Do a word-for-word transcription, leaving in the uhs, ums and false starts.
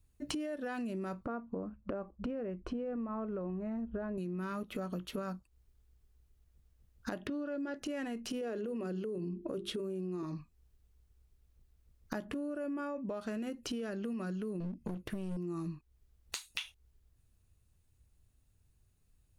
tye rangi ma papo dok dyere tye ma olunge rangi ma ocwak ocwak. Ature ma tyene tye alum alum ocung i ngom. Ature ma obokene tye alum alum otwi i ngom.